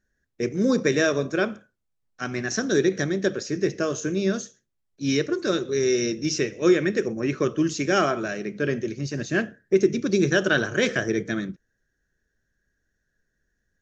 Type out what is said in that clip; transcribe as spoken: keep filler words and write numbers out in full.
eh, muy peleado con Trump, amenazando directamente al presidente de Estados Unidos. Y de pronto eh, dice, obviamente, como dijo Tulsi Gabbard, la directora de Inteligencia Nacional, este tipo tiene que estar tras las rejas directamente.